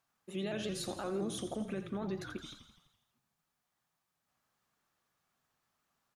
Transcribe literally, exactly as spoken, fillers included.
Le village et son hameau sont complètement détruits.